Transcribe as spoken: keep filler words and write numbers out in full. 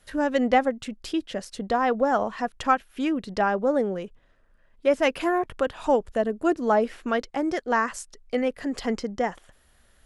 who have endeavoured to teach us to die well have taught few to die willingly. Yet I cannot but hope that a good life might end at last in a contented death.